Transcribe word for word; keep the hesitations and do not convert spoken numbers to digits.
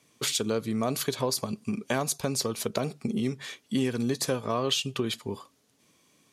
Schriftsteller wie Manfred Hausmann und Ernst Penzoldt verdankten ihm ihren literarischen Durchbruch.